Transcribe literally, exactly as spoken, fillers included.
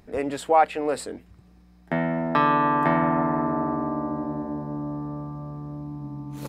and just watch and listen.